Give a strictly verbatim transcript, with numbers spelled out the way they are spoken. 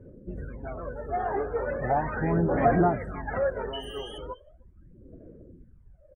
one point plus.